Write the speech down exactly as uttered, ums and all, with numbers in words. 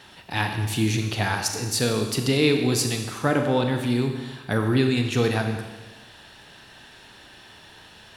at InfusionCast. And so today was an incredible interview. I really enjoyed having